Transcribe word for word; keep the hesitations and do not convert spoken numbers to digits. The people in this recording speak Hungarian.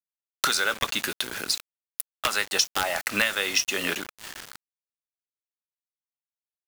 közelebb a kikötőhöz. Az egyes pályák neve is gyönyörű.